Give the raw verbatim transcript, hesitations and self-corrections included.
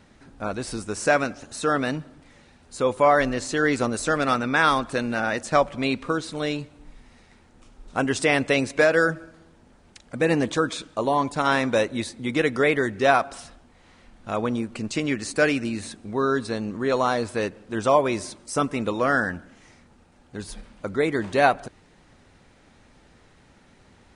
Uh, this is the seventh sermon so far in this series on the Sermon on the Mount, and uh, it's helped me personally understand things better. I've been in the church a long time, but you, you get a greater depth uh, when you continue to study these words and realize that there's always something to learn. There's a greater depth.